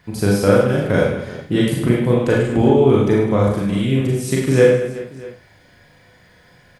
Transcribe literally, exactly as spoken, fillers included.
Você sabe, né, cara? E aqui por enquanto tá de boa, eu tenho um quarto livre. Se quiser